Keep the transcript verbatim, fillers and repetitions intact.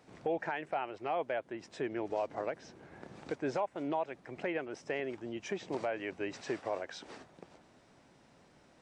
All cane farmers know about these two meal byproducts, but there's often not a complete understanding of the nutritional value of these two products.